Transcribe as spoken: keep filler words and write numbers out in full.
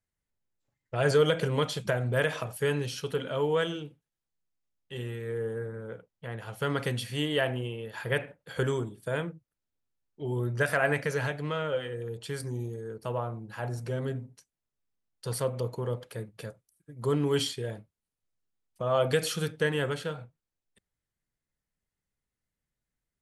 عايز اقول لك الماتش بتاع امبارح حرفيا الشوط الاول. إيه يعني حرفيا ما كانش فيه يعني حاجات حلول، فاهم؟ ودخل علينا كذا هجمه. إيه تشيزني طبعا حارس جامد، تصدى كرة كانت كانت جون وش يعني. فجت الشوط التاني يا باشا.